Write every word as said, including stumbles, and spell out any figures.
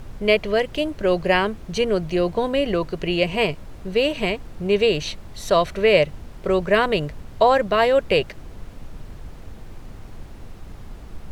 Networking programme जिन उद्योगों में लोकप्रिय हैं, वे हैं निवेश, सॉफ्टवेयर, प्रोग्रामिंग और बायोटेक।